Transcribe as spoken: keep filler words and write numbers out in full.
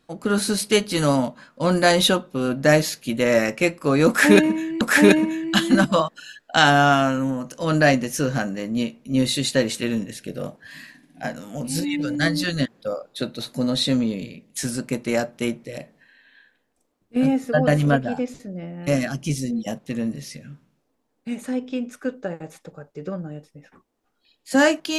クロスステッチのオンラインショップ大好きで、結構よく、よえく、あの、あの、オンラインで通販でに入手したりしてるんですけど、あの、もうー、随分何十年とちょっとこの趣味続けてやっていて、えー、すごい未だにまだ、素敵ですね。えー飽きずにやってるんですよ。え、最近作ったやつとかってどんなやつですか？最近